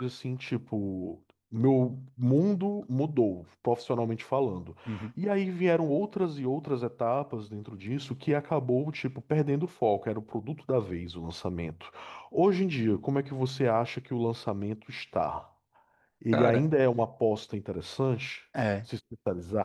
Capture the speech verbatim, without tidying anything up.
assim, tipo, meu mundo mudou, profissionalmente falando. Uhum. E aí vieram outras e outras etapas dentro disso que acabou, tipo, perdendo o foco, era o produto da vez, o lançamento. Hoje em dia, como é que você acha que o lançamento está? Ele Cara, ainda é uma aposta interessante? é. Se especializar?